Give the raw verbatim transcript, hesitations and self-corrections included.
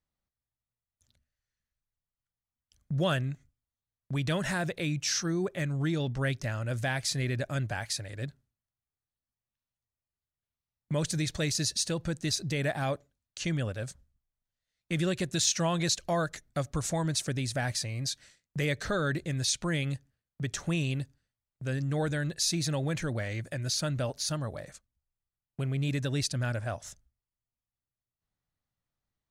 One, we don't have a true and real breakdown of vaccinated to unvaccinated. Most of these places still put this data out cumulative. If you look at the strongest arc of performance for these vaccines, they occurred in the spring between the northern seasonal winter wave and the Sunbelt summer wave, when we needed the least amount of health.